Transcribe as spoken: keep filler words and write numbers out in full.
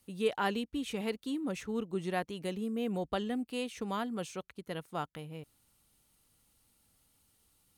یہ آلیپی شہر کی مشہور گجراتی گلی میں موپّلم کے شمال مشرق کی طرف واقع ہے۔